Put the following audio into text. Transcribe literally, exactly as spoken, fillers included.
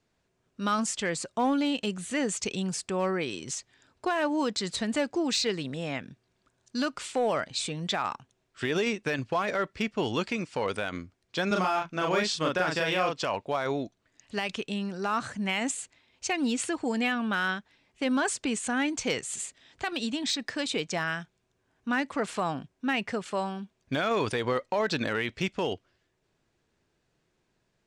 Monsters only exist in stories. 怪物只存在故事里面。Look for 寻找。Really? Then why are people looking for them? 真的吗？那为什么大家要找怪物？ Like in Loch Ness, 像尼斯湖那样吗？ They must be scientists. 他们一定是科学家。Microphone, 麦克风。No, they were ordinary people.